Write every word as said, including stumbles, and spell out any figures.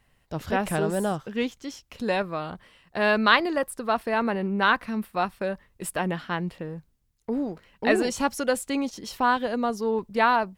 Da fragt keiner mehr nach. Richtig clever. Äh, meine letzte Waffe, ja, meine Nahkampfwaffe ist eine Hantel. Uh, uh. Also ich habe so das Ding, ich, ich fahre immer so, ja,